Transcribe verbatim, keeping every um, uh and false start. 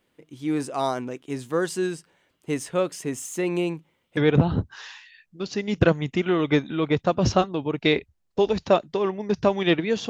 he was on. Like, his verses, his hooks, his singing. De verdad, no sé ni transmitirlo lo que, lo que está pasando porque todo está, todo el mundo está muy nervioso.